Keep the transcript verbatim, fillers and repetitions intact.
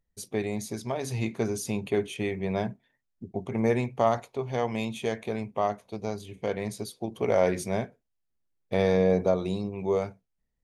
experiências mais ricas assim que eu tive, né? O primeiro impacto realmente é aquele impacto das diferenças culturais, né? É, da língua.